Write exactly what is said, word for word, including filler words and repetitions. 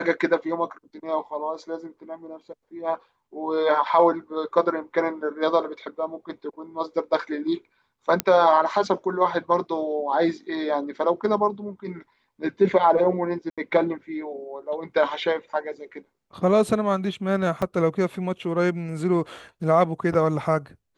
حاجه كده في يومك روتينيه وخلاص، لازم تنمي نفسك فيها. وحاول بقدر الامكان ان الرياضه اللي بتحبها ممكن تكون مصدر دخل ليك. فانت على حسب كل واحد برضه عايز ايه يعني. فلو كده برضه ممكن نتفق على يوم وننزل نتكلم فيه، ولو انت شايف حاجه زي كده. خلاص انا ما عنديش مانع، حتى لو كده في ماتش قريب ننزله نلعبه كده ولا حاجة.